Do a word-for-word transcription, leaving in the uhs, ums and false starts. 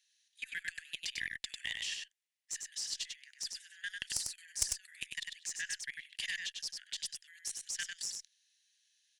You are going into your doom-ish, says Missus Jenkins with an amount of scorn so great that it exasperated Cash as much as the words themselves.